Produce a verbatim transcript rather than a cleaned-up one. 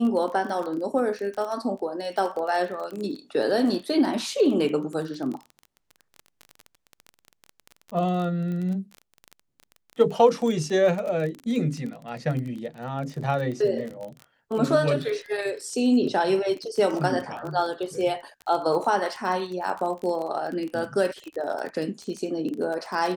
国搬到伦敦，或者是刚刚从国内到国外的时候，你觉得你最难适应的一个部分是什么？嗯，就抛出一些呃硬技能啊，像语言啊，其他的一些内容。我们说的就只是心理上，因为这些我们刚才谈论到的这些呃文化的差异啊，包括那个个体的整体性的一个差异，